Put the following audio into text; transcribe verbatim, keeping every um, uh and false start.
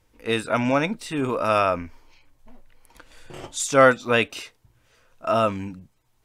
is I'm wanting to um start like um